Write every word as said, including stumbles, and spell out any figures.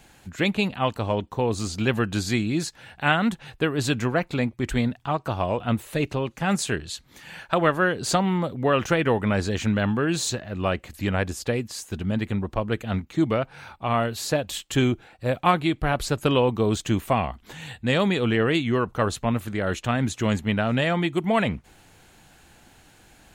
Drinking alcohol causes liver disease, and there is a direct link between alcohol and fatal cancers. However, some World Trade Organization members, like the United States, the Dominican Republic and Cuba, are set to uh, argue perhaps that the law goes too far. Naomi O'Leary, Europe correspondent for the Irish Times, joins me now. Naomi, good morning.